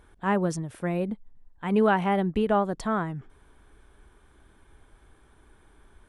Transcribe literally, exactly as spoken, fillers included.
I wasn't afraid. I knew I had him beat all the time.